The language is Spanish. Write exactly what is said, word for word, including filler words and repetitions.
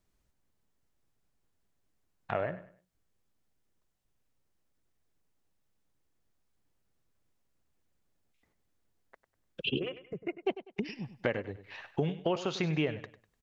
A ver. ¿Qué? Espérate. Un oso sin dientes.